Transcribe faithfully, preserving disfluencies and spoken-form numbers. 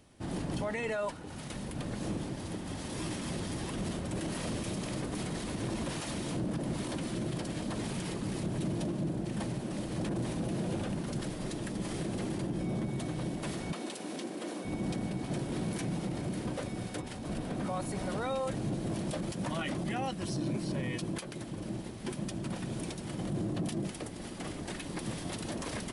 Tornado. Crossing the road. My God, this is insane.